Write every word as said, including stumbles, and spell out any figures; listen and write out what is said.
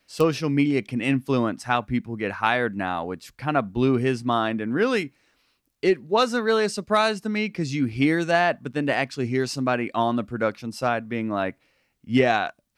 social media can influence how people get hired now, which kind of blew his mind. And really, it wasn't really a surprise to me because you hear that, but then to actually hear somebody on the production side being like, yeah,